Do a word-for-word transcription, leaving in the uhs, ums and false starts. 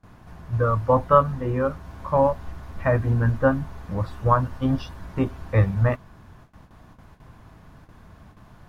The bottom layer, called "tegumentum", was one inch thick and matte.